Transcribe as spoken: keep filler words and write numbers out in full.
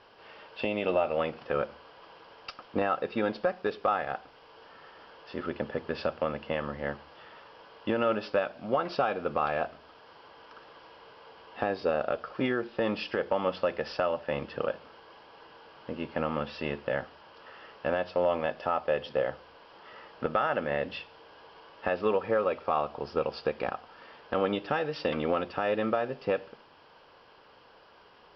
So you need a lot of length to it. Now, if you inspect this biot, see if we can pick this up on the camera here, you'll notice that one side of the biot has a, a clear thin strip, almost like a cellophane to it. I think you can almost see it there. And that's along that top edge there. The bottom edge has little hair-like follicles that'll stick out. And when you tie this in, you want to tie it in by the tip,